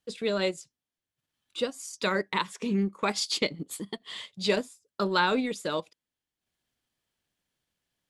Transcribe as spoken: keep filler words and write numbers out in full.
Just realize, just start asking questions. Just allow yourself